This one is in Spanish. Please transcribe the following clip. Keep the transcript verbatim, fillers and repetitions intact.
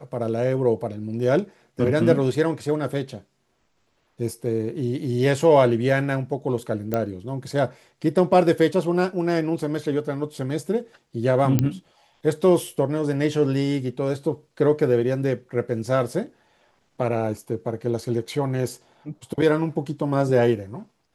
para la Euro o para el Mundial, deberían uh-huh. de reducir aunque sea una fecha. Este, y, y eso aliviana un poco los calendarios, ¿no? Aunque sea, quita un par de fechas, una, una en un semestre y otra en otro semestre, y ya vamos. Uh-huh. Estos torneos de Nation League y todo esto creo que deberían de repensarse para, este, para que las selecciones pues, tuvieran un poquito más de aire, ¿no?